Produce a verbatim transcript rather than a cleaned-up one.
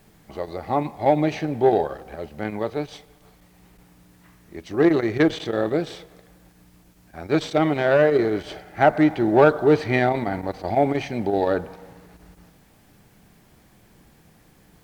of the Home Mission Board has been with us. It's really his service, and this seminary is happy to work with him and with the Home Mission Board